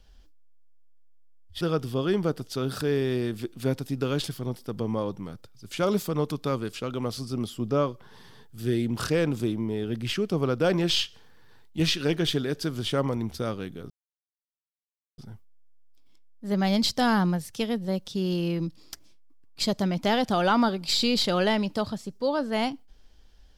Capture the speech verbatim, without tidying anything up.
סדר הדברים ואתה צריך, ואתה תידרש לפנות את הבמה עוד מעט. אז אפשר לפנות אותה ואפשר גם לעשות את זה מסודר ועם חן ועם רגישות, אבל עדיין יש, יש רגע של עצב ושם נמצא הרגע. זה. זה מעניין שאתה מזכיר את זה, כי כשאתה מתאר את העולם הרגשי שעולה מתוך הסיפור הזה,